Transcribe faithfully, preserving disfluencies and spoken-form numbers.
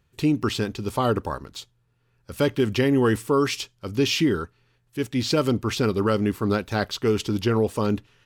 fifteen percent to the fire departments. Effective January first of this year, fifty-seven percent of the revenue from that tax goes to the general fund